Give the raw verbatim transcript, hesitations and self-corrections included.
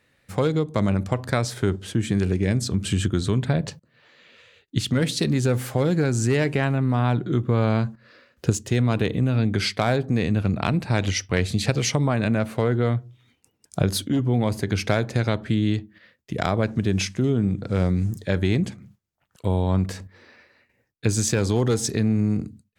Folge bei meinem Podcast für psychische Intelligenz und psychische Gesundheit. Ich möchte in dieser Folge sehr gerne mal über das Thema der inneren Gestalten, der inneren Anteile sprechen. Ich hatte schon mal in einer Folge als Übung aus der Gestalttherapie die Arbeit mit den Stühlen ähm, erwähnt. Und es ist ja so, dass in